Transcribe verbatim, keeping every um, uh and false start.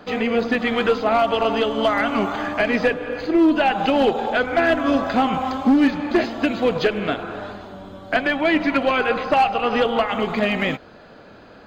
He was sitting with the Sahaba radiallahu anhu, and he said, through that door a man will come who is destined for Jannah. And they waited a while, and Sa'd radiallahu anhu came in.